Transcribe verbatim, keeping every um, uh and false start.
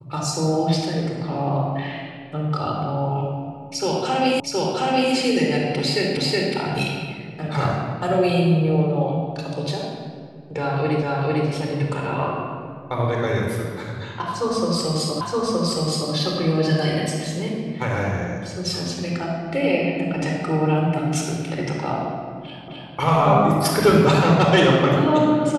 仮装をしたりとか、なんかあの、そう、ハロウィン、そう、ハロウィンシーズンになるとスー、スーパーに、なんか、はい。ハロウィン用のかぼちゃが売りが、売り出されるから、あのでかいやつ。あ、そうそうそうそう、そうそうそうそう、食用じゃないやつですね。はいはいはい。そうそう、それ買って、なんかジャックオーランタン作ったりとか、ああ、ああ、作るんだ。やっぱり。